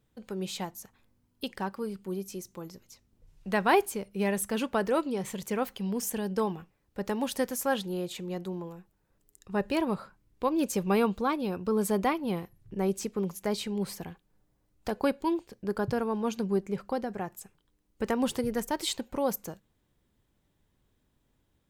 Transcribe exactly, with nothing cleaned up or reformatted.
помещаться и как вы их будете использовать. Давайте я расскажу подробнее о сортировке мусора дома, потому что это сложнее, чем я думала. Во-первых, помните, в моем плане было задание найти пункт сдачи мусора. Такой пункт, до которого можно будет легко добраться. Потому что недостаточно просто